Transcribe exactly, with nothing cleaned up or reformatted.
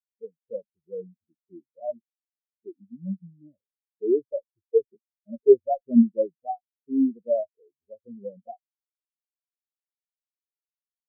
that starts to grow into the tree, right? But you never know. There is that suspicion. And of course, that's when we go back to the birthday. That's when we're going back.